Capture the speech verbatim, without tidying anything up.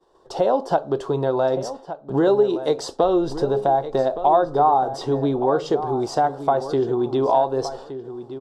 tail tucked between their legs, between really their legs. exposed really to the fact that our gods, who we worship, who we sacrifice to, who we do all this,